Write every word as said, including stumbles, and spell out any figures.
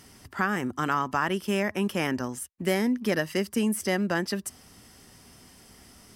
Prime on all body care and candles. Then get a fifteen stem bunch of... T-